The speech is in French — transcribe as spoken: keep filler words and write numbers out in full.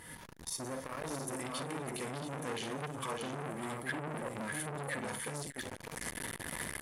Ces appareils sont équipés de cabines étagées, rappelant le véhicule à une funiculaire classique.